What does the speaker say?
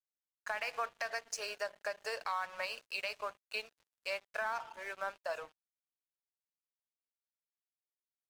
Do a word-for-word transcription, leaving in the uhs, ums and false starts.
கடைகொட்டகச் செய்தக்கது ஆண்மை இடைகொட்கின் ஏற்றா விழுமம் தரும்.